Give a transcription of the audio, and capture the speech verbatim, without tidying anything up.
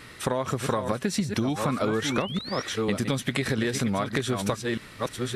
vrae gevra, wat is die doel van ouerskap? En toe het ons bietjie gelees in Markus hoofstuk